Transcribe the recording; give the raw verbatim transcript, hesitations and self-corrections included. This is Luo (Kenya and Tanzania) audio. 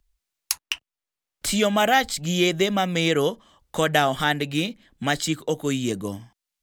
Tiyo marach gi yedhe mamero koda ohandgi ma chik ok oyiego.